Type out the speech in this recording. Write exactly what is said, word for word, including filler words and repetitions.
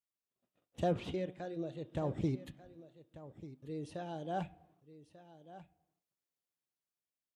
تفسير كلمة التوحيد. رسالة رسالة